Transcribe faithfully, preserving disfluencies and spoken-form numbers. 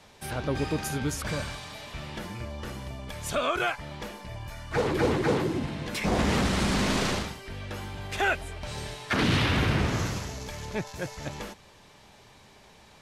里ごと潰すか。そうだ。勝つ。